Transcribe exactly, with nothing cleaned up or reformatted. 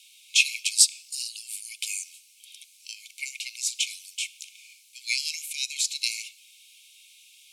changes all over again. Uh, parenting is a challenge, but we honor fathers today.